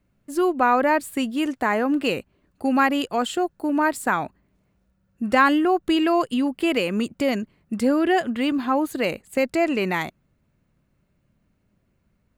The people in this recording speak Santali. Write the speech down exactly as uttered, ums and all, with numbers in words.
ᱵᱟᱹᱭᱡᱩ ᱵᱟᱣᱨᱟᱨ ᱥᱤᱜᱤᱞ ᱛᱟᱭᱚᱢ ᱜᱮ ᱠᱩᱢᱟᱨᱤ ᱚᱥᱳᱠ ᱠᱩᱢᱟᱨ ᱥᱟᱣ ᱰᱟᱱᱞᱳᱯᱤᱞᱳ ᱤᱭᱩᱠᱮ ᱨᱮ ᱢᱤᱫᱴᱟᱝ ᱰᱷᱟᱹᱣᱨᱟᱹᱜ ᱰᱨᱤᱢ ᱦᱟᱣᱩᱥ ᱨᱮ ᱥᱮᱴᱮᱨ ᱞᱮᱱᱟᱭ ᱾